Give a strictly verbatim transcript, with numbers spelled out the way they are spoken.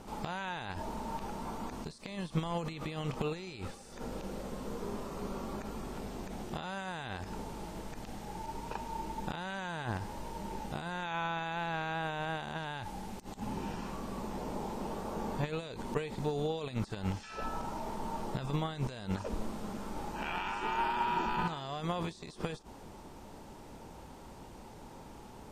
Ah! This game's mouldy beyond belief. Ah! Ah! Ah! Hey look, breakable Wallington. Never mind then. No, I'm obviously supposed to...